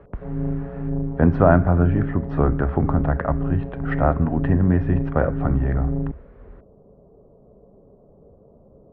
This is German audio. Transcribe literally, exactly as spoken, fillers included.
Wenn zu einem Passagierflugzeug der Funkkontakt abbricht, starten routinemäßig zwei Abfangjäger.